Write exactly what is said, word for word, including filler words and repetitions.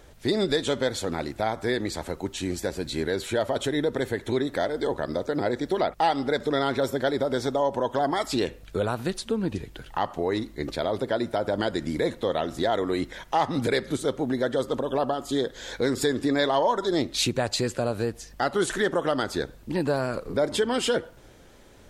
Fiind deci o personalitate, mi s-a făcut cinstea să girez și afacerile prefecturii, care deocamdată n-are titular. Am dreptul în această calitate să dau o proclamație? Îl aveți, domnule director. Apoi, în cealaltă calitatea mea de director al ziarului, am dreptul să public această proclamație în Sentinela Ordinii? Și pe acesta l-aveți? Atunci scrie proclamația. Bine, dar... Dar ce mă înșel?